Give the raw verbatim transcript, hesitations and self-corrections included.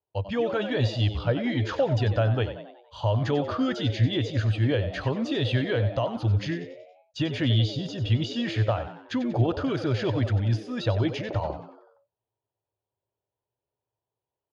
标杆院系培育创建单位，杭州科技职业技术学院城建学院党总支，坚持以习近平新时代中国特色社会主义思想为指导，